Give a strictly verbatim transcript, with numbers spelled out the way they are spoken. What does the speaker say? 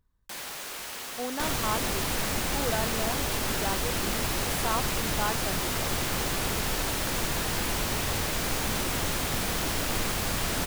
ਉਹਨਾਂ ਹਾਲ ਵਿੱਚ ਘੋੜਾ ਲਿਆਉਣ ਦੀ ਇਜਾਜ਼ਤ ਨੂੰ ਸਾਫ਼ ਇਨਕਾਰ ਕਰ ਦਿੱਤਾ।